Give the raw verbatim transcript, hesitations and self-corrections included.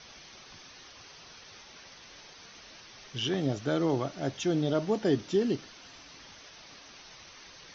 Женя, здорово, а че не работает телек?